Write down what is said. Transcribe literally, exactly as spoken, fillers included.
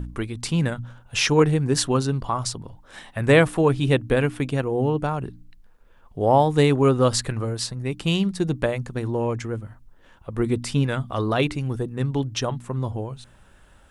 Brigatina assured him this was impossible, and therefore he had better forget all about it. While they were thus conversing, they came to the bank of a large river. Abrigatina, alighting with a nimble jump from the horse,